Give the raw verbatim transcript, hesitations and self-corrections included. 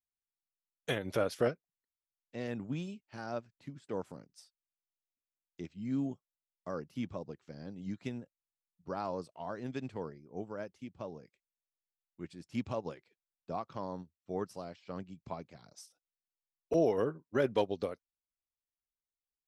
And Fast Fred. And we have two storefronts. If you are a TeePublic fan, you can browse our inventory over at TeePublic, which is teepublic.com forward slash Sean Geek Podcast. Or redbubble dot